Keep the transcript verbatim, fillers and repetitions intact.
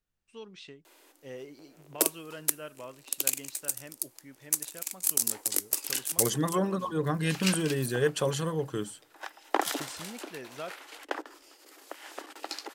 zor bir şey. Ee, bazı öğrenciler, bazı kişiler, gençler hem okuyup hem de şey yapmak zorunda kalıyor. Çalışmak Çalışmak zorunda zorunda kalıyor. kalıyor kanka. Hepimiz öyleyiz ya. Hep çalışarak okuyoruz. Kesinlikle. Zaten